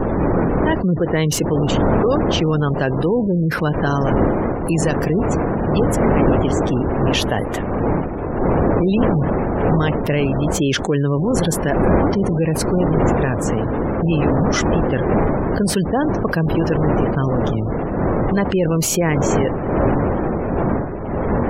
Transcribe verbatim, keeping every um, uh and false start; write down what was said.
Так мы пытаемся получить то, чего нам так долго не хватало, и закрыть детско-родительский гештальт. Лина, мать троих детей школьного возраста, работает в городской администрации. Ее муж Питер – консультант по компьютерным технологиям. На первом сеансе